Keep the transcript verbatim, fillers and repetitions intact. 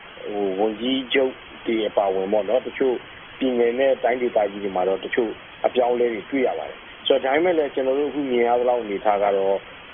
ဟိုဝန်ကြီးချုပ်တွေပါဝင်ပေါ့နော်တချို့ပြည်နယ်နဲ့တိုင်းဒေသကြီးတွေမှာတော့တချို့အပြောင်းလဲတွေတွေ့ရပါတယ်ဆိုတော့ဒါပေမဲ့လည်းကျွန်တော်တို့အခုမြင်ရသလောက်အနေထားကတော့